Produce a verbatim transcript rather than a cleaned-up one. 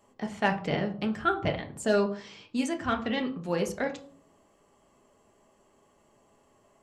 effective, and confident. So use a confident voice or